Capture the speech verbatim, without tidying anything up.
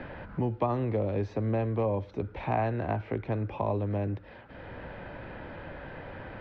Mubanga is a member of the Pan-African Parliament.